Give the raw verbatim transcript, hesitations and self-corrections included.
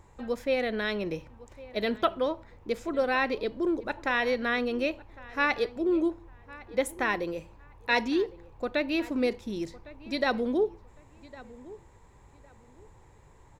go feere nange nde eɗen toɗɗo nde fuɗorade e ɓurngu ɓattade nange nge ha e ɓurngu destade nge adi ko tagefu mercure diɗaɓu ngu